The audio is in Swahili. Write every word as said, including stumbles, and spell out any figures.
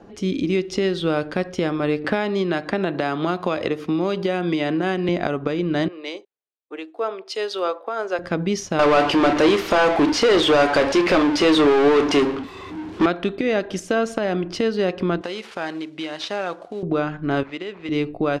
iliyochezwa kati ya Marekani na Canada mwaka wa elfu moja mia nane arobaini na nne ulikuwa mchezo wa kwanza kabisa wa kimataifa kuchezwa katika mchezo wowote. Matukio ya kisasa ya michezo ya kimataifa ni biashara kubwa na vile vile kuwa